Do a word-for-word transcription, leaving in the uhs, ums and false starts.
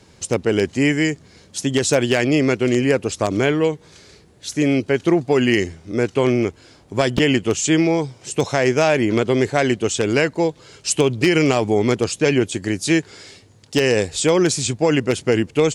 Στα Πελετίδη, στην Κεσαριανή με τον Ηλία το Σταμέλο, στην Πετρούπολη με τον Βαγγέλη το Σίμω, στο Χαϊδάρι με τον Μιχάλη το Σελέκο, στον Τύρναβο με τον Στέλιο Τσικριτσί και σε όλες τις υπόλοιπες περιπτώσεις